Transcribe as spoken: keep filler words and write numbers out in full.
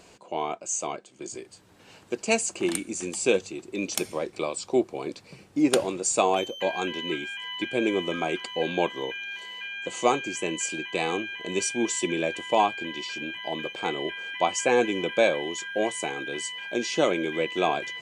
require a site visit. The test key is inserted into the brake glass core point, either on the side or underneath, depending on the make or model. The front is then slid down, and this will simulate a fire condition on the panel by sounding the bells or sounders and showing a red light,